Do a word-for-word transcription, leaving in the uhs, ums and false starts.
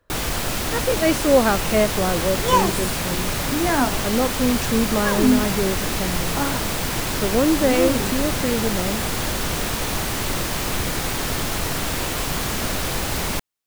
I think they saw how careful I was yes. doing good things. Yeah. And not to intrude my mm. own ideas upon them. Oh. So one day, mm. two or three of the men